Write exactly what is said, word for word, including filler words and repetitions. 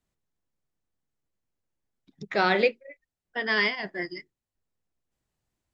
Garlic बनाया है पहले।